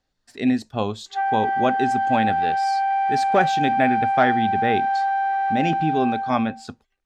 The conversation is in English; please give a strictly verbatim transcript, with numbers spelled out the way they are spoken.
in his post, quote, "What is the point of this?" This question ignited a fiery debate. Many people in the comments support